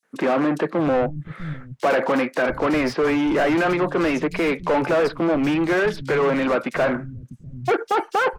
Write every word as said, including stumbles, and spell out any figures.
Últimamente como para conectar con eso. Y hay un amigo que me dice que Cónclave es como Mean Girls, pero en el Vaticano.